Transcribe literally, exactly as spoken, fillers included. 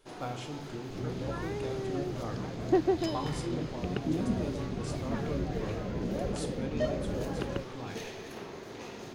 Passion filled her every capturing garment, bouncing upon it just as the startled bird, spreading its wings in flight.